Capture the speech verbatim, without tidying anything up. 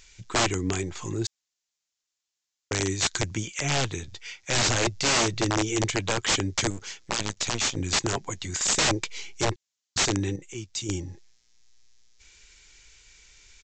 greater mindfulness phrase could be added, as I did in the introduction to Meditation is Not What You Think in two thousand eighteen.